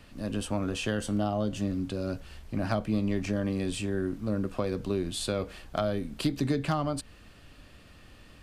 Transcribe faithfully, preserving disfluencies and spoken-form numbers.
I just wanted to share some knowledge and uh, you know, help you in your journey as you learn to play the blues. So uh, keep the good comments.